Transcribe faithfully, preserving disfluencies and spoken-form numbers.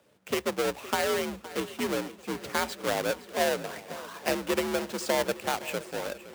capable of hiring a human through TaskRabbit oh my God. and getting them to solve a CAPTCHA for it.